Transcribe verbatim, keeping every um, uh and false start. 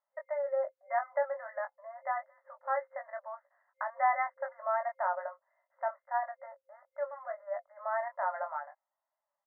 കൊൽക്കത്തയിലെ ഡംഡമിലുള്ള നേതാജി സുഭാഷ് ചന്ദ്രബോസ് അന്താരാഷ്ട്ര വിമാനത്താവളം സംസ്ഥാനത്തെ ഏറ്റവും വലിയ വിമാനത്താവളമാണ്.